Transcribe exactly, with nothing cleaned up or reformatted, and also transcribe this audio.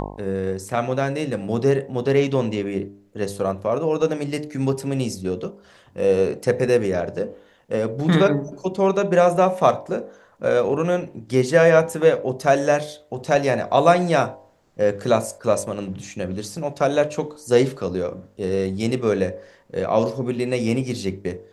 e, Selmoden değil de Moder Modereidon diye bir restoran vardı. Orada da millet gün batımını izliyordu. E, tepede bir yerde. E, Budva Hmm. Kotor'da biraz daha farklı. E, oranın gece hayatı ve oteller, otel yani Alanya e, klas klasmanını düşünebilirsin. Oteller çok zayıf kalıyor. E, yeni böyle e, Avrupa Birliği'ne yeni girecek bir